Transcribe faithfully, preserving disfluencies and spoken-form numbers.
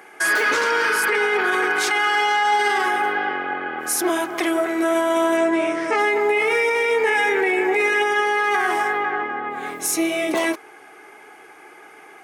Смотрю на них, они на меня сидят.